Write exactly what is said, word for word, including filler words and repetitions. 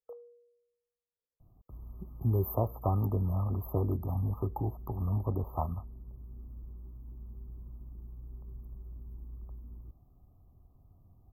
Les sages-femmes demeurent le seul et dernier recours pour nombre de femmes.